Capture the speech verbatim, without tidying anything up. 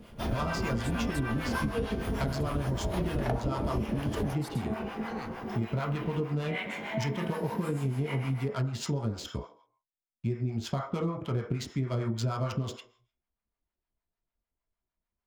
Hlásia zvýšení výskytu tzv. Studeného zápalu plúc u detí. Je pravdepodobné, že toto ochorenie neobíde ani Slovensko. Jedným z faktorov, ktoré prispievajú k závažnosti